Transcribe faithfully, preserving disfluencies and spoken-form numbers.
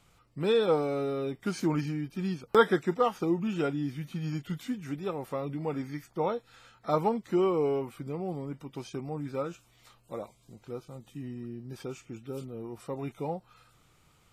mais euh, que si on les utilise. Là, quelque part, ça oblige à les utiliser tout de suite, je veux dire, enfin, du moins les explorer, avant que, euh, finalement, on en ait potentiellement l'usage. Voilà, donc là, c'est un petit message que je donne aux fabricants.